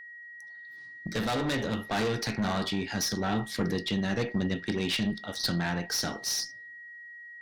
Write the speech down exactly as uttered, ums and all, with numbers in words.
Development of biotechnology has allowed for the genetic manipulation of somatic cells.